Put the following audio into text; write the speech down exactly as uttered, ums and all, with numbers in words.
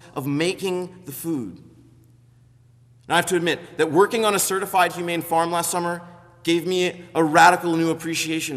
of making the food. And I have to admit that working on a certified humane farm last summer gave me a radical new appreciation